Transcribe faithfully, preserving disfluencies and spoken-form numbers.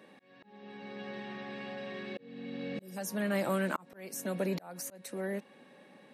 My husband and I own and operate Snow Buddy Dog Sled Tours.